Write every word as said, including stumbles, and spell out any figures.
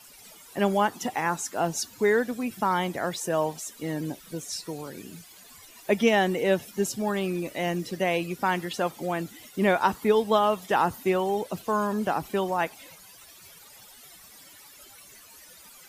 And I want to ask us, where do we find ourselves in the story? Again, if this morning and today you find yourself going, you know, I feel loved, I feel affirmed, I feel like